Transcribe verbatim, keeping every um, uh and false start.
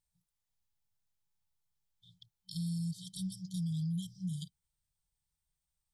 آه في كمان كانوا عاملين